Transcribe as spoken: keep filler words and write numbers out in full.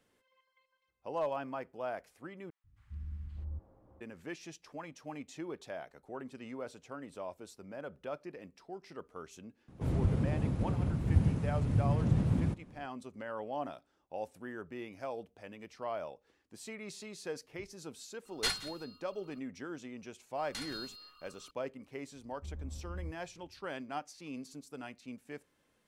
Hello, I'm Mike Black. Three new in a vicious twenty twenty-two attack. According to the U S Attorney's Office, the men abducted and tortured a person before demanding one hundred fifty thousand dollars and fifty pounds of marijuana. All three are being held pending a trial. The C D C says cases of syphilis more than doubled in New Jersey in just five years, as a spike in cases marks a concerning national trend not seen since the nineteen fifties.